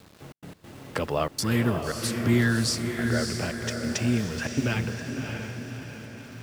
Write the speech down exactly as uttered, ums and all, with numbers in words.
A couple hours later, we grabbed some beers, I grabbed a pack of T N T and was heading back to